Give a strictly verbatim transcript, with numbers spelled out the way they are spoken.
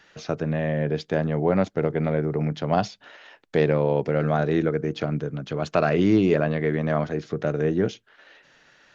a tener este año bueno, espero que no le dure mucho más, pero, pero el Madrid, lo que te he dicho antes, Nacho, va a estar ahí y el año que viene vamos a disfrutar de ellos.